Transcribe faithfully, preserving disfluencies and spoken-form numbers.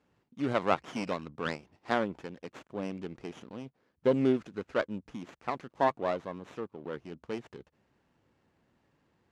"You have Rakheed on the brain," Harrington exclaimed impatiently, then moved the threatened piece counterclockwise on the circle where he had placed it.